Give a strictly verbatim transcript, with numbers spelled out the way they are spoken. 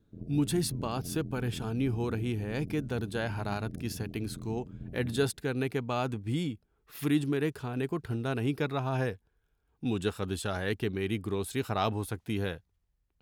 مجھے اس بات سے پریشانی ہو رہی ہے کہ درجہ حرارت کی سیٹنگز کو ایڈجسٹ کرنے کے بعد بھی فریج میرے کھانے کو ٹھنڈا نہیں کر رہا ہے۔ مجھے خدشہ ہے کہ میری گروسری خراب ہو سکتی ہے۔